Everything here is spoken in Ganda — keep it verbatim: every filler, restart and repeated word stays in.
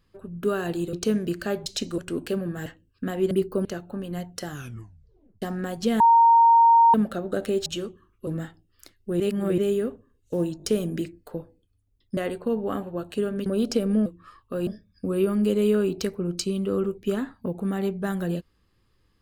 ku ddwaliro te mu bikajji gotuuke mu mabira bikomita kkumi na ttaano tamajja mu kabuga k'ekijjo oma weerengoreyo oyite embikko ndaliko obuwanvu bwa kilomita muyitemu weeyongereyo oyite ku lutindo olupya okumala ebbanga lya